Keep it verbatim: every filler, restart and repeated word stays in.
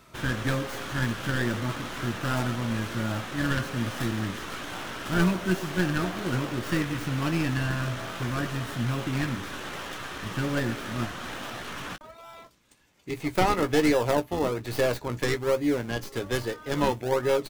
Fed goats trying to carry a bucket so proud of them is uh, interesting to say the least. I hope this has been helpful. I hope it saves you some money and uh, provides you some healthy animals. Until later, bye. If you found our video helpful, I would just ask one favor of you, and that's to visit mo boar goats